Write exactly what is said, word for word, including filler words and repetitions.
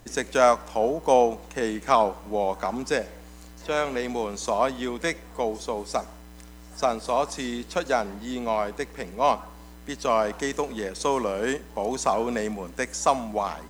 藉着禱告、祈求和感謝，將你們所要的告訴神。神所賜出人意外的平安，必在基督耶穌裏保守你們的心懷。